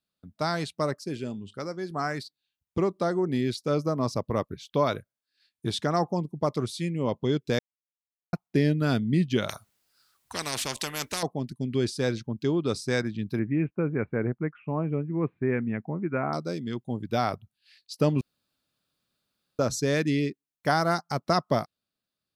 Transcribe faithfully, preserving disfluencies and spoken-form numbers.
fundamentais para que sejamos cada vvez mais protagonistas da nossa própria história. Este canal conta com patrocínio e apoio técnico da Atena Mídia. O canal Software Mental conta com duas séries de conteúdo, a série de entrevistas e a série Reflexões, onde você é minha convidada e meu convidado. Estamos da série Cara a Tapa,